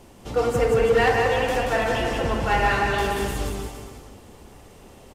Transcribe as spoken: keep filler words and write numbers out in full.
con seguridad tanto para mí como para mis